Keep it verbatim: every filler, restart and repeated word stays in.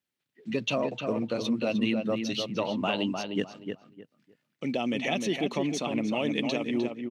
getaucht und das Unternehmen wird sich nochmal inspirieren. Und damit herzlich willkommen zu einem neuen Interview